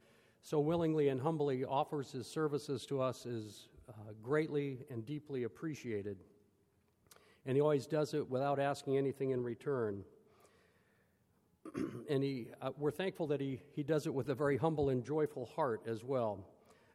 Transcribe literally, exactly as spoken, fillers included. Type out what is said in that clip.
so willingly and humbly offers his services to us is uh, greatly and deeply appreciated. And he always does it without asking anything in return. And he, uh, we're thankful that he, he does it with a very humble and joyful heart as well.